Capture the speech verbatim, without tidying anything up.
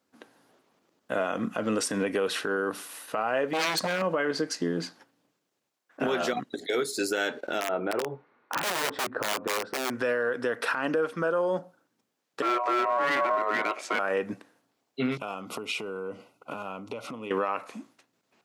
Um, I've been listening to Ghost for five years now, five or six years. What um, genre is Ghost? Is that uh, metal? I don't know what you'd call Ghost. I mean, they're they're kind of metal. They're side, mm-hmm. um, for sure. Um, definitely rock